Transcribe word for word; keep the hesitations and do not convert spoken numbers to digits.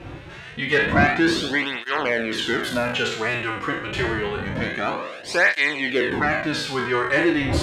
You get practice reading real manuscripts, not just random print material that you pick up. Second, you get practice with your editing